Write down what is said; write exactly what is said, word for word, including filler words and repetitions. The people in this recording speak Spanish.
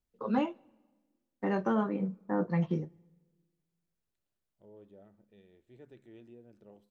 Comer, pero todo bien, todo tranquilo. Oh, ya. Eh, fíjate que hoy el día en el trabajo